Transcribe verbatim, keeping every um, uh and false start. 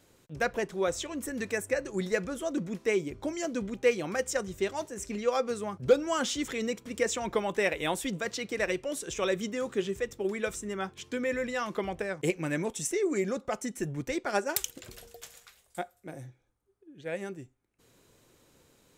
D'après toi, sur une scène de cascade où il y a besoin de bouteilles, combien de bouteilles en matières différentes est-ce qu'il y aura besoin? Donne-moi un chiffre et une explication en commentaire et ensuite va checker les réponses sur la vidéo que j'ai faite pour We Love Cinema. Je te mets le lien en commentaire. Et mon amour, tu sais où est l'autre partie de cette bouteille par hasard? Ah, bah, j'ai rien dit.